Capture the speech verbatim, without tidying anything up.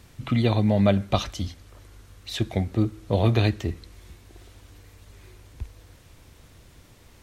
particulièrement mal parti, ce qu'on peut regretter.